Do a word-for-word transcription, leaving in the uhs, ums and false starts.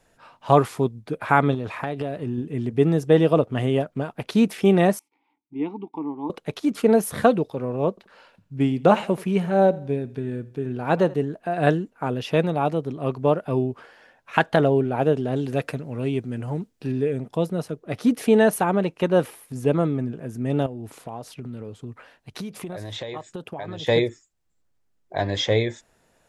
هرفض، هعمل الحاجة ال- اللي بالنسبة لي غلط. ما هي ما أكيد في ناس بياخدوا قرارات، أكيد في ناس خدوا قرارات بيضحوا فيها ب... ب... بالعدد الأقل علشان العدد الأكبر، أو حتى لو العدد الأقل ده كان قريب منهم لإنقاذ ناس أكبر. أكيد في ناس عملت كده في زمن من الأزمنة وفي عصر من العصور. أكيد في ناس انا شايف اتحطت انا وعملت كده. شايف انا شايف